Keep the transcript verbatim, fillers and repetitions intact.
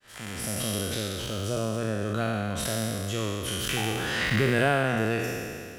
Generalny dyrektor